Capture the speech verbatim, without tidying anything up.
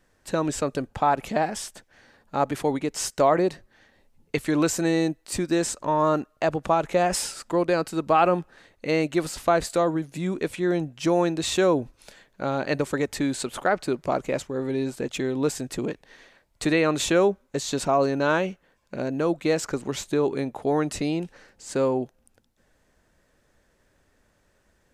Tell Me Something podcast. Uh, before we get started, if you're listening to this on Apple Podcasts, scroll down to the bottom and give us a five-star review if you're enjoying the show. Uh, and don't forget to subscribe to the podcast wherever it is that you're listening to it. Today on the show, it's just Holly and I. Uh, no guests because we're still in quarantine. So